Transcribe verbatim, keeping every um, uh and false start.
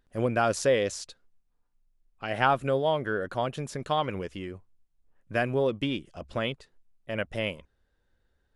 And when thou sayest, I have no longer a conscience in common with you, then will it be a plaint and a pain.